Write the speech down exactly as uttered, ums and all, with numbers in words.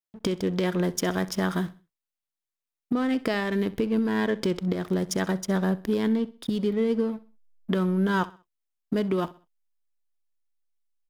tedo dek lacakacaka. Mon i kare-ni pe gimaro tedo dek lacakacaka pien kidi rego dong nok me dwok.